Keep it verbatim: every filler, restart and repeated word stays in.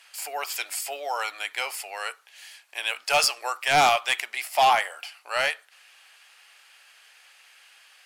fourth and four and they go for it, and it doesn't work out, they could be fired, right?